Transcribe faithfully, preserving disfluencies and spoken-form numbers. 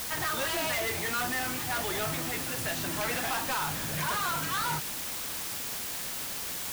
Listen, babe, you're not Naomi Campbell. You're not being paid for the session. Hurry the fuck up. Oh, oh.